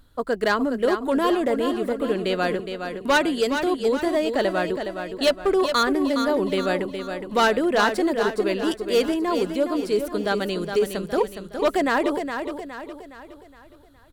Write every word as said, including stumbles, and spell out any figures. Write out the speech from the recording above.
ఒక గ్రామంలో కుణాళుడనే యువకుడుండేవాడు. వాడు ఎంతో భూతదయ కలవాడు. ఎప్పుడూ ఆనందంగా ఉండేవాడు. వాడు రాజనగరుకు వెళ్లి ఏదైనా ఉద్యోగం చేసుకుందామనే ఉద్దేశంతో ఒకనాడు